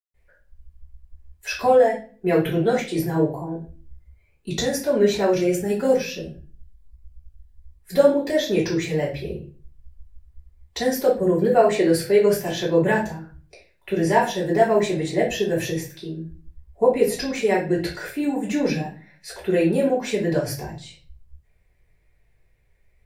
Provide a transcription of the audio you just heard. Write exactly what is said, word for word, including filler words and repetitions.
W szkole miał trudności z nauką i często myślał, że jest najgorszy. W domu też nie czuł się lepiej. Często porównywał się do swojego starszego brata, który zawsze wydawał się być lepszy we wszystkim. Chłopiec czuł się, jakby tkwił w dziurze, z której nie mógł się wydostać.